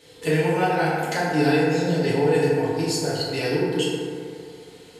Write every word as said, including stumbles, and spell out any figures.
Tenemos una gran cantidad de niños, de jóvenes deportistas, de adultos